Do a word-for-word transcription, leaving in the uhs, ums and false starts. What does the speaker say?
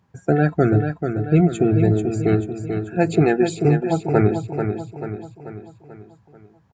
خسته نکنید. نمی‌تونید بنویسین. هرچی نوشتین پاک کنید.